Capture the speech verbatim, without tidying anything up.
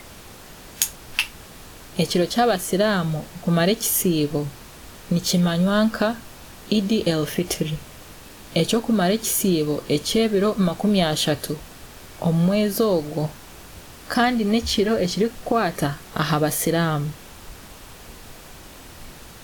Ekiro ky'abasiraamu kumara ekisiibo nikimanywa nka Eid el-Fitr, ekyokumara ekisiibo eky'ebiro makumi ashatu omu mwezi ogwo, kandi n'ekiro ekirikukwata aha basiraamu.